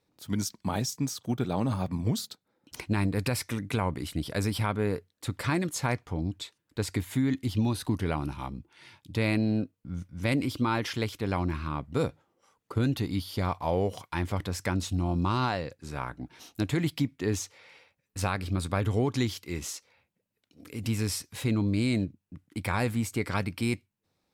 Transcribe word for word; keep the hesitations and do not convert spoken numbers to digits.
zumindest meistens gute Laune haben musst? Nein, das glaube ich nicht. Also ich habe zu keinem Zeitpunkt das Gefühl, ich muss gute Laune haben. Denn wenn ich mal schlechte Laune habe, könnte ich ja auch einfach das ganz normal sagen. Natürlich gibt es, sage ich mal, sobald Rotlicht ist, dieses Phänomen, egal wie es dir gerade geht,